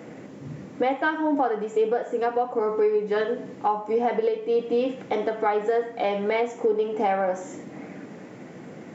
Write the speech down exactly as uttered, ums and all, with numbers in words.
Mecca Home for the Disabled Singapore Corporation of Rehabilitative Enterprises and Mas Kuning Terrace.